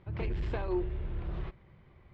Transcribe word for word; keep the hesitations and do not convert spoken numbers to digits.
Okay, so